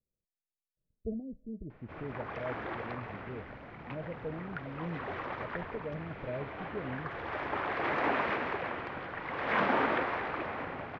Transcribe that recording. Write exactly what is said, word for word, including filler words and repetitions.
Por mais simples que seja a frase que queremos dizer, nós apanhamos muito até chegar na frase que queremos